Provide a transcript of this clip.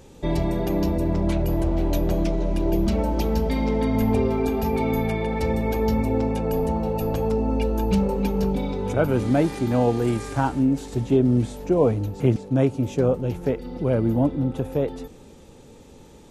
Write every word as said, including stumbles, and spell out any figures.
Trevor's making all these patterns to Jim's drawings. He's making sure they fit where we want them to fit.